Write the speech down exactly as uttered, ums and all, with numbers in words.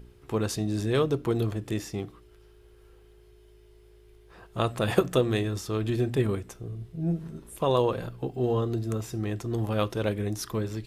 por assim dizer, ou depois de noventa e cinco? Ah tá, eu também, eu sou de oitenta e oito. Falar o, o, o ano de nascimento não vai alterar grandes coisas aqui.